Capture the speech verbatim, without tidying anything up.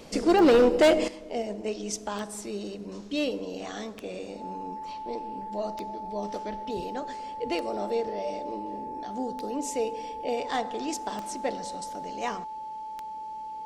Sicuramente eh, degli spazi pieni e anche mh, vuoti, vuoto per pieno devono aver mh, avuto in sé eh, anche gli spazi per la sosta delle auto.